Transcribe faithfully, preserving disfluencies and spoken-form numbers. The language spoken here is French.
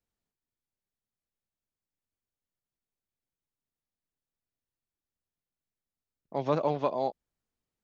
On va, on va, on,